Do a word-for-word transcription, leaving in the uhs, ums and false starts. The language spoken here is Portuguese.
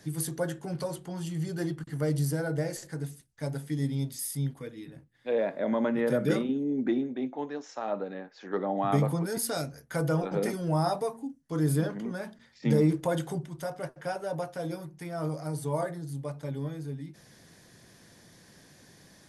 E você pode contar os pontos de vida ali, porque vai de zero a dez cada, cada fileirinha de cinco ali, né? É, é uma maneira Entendeu? bem, bem, bem condensada, né? Se jogar um Bem ábaco ali. condensada. Cada um tem Aham. um ábaco, por exemplo, Uhum. né? Sim. Daí pode computar para cada batalhão, tem a- as ordens dos batalhões ali.